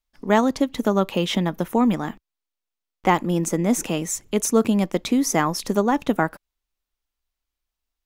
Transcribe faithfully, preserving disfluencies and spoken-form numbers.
relative to the location of the formula. That means in this case, it's looking at the two cells to the left of our